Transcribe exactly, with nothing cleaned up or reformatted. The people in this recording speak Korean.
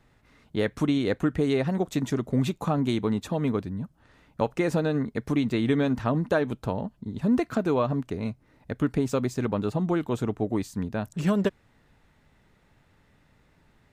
이 애플이 애플페이의 한국 진출을 공식화한 게 이번이 처음이거든요. 업계에서는 애플이 이제 이르면 다음 달부터 이 현대카드와 함께 애플페이 서비스를 먼저 선보일 것으로 보고 있습니다. 현대